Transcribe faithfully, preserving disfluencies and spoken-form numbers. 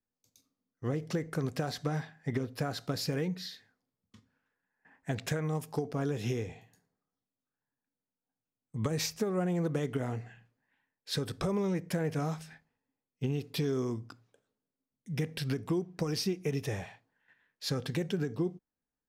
Right click on the taskbar and go to taskbar settings and turn off Copilot here. But it's still running in the background. So to permanently turn it off, you need to get to the group policy editor. So to get to the group,